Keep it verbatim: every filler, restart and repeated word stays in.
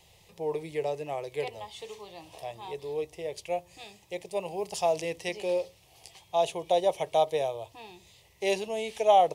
ਪੋੜ ਵੀ ਜਿਹੜਾ ਉਹਦੇ ਨਾਲ ਘਿਰਨਾ ਸ਼ੁਰੂ ਹੋ ਜਾਂਦਾ। ਹਾਂਜੀ, ਇਹ ਦੋ ਇੱਥੇ ਐਕਸਟਰਾ। ਇੱਕ ਤੁਹਾਨੂੰ ਹੋਰ ਦਿਖਾਲਦੇ ਇੱਥੇ ਇੱਕ ਆ ਛੋਟਾ ਜਿਹਾ ਫੱਟਾ ਪਿਆ ਵਾ, ਇਸ ਨੂੰ ਹੀ ਘਰਾੜ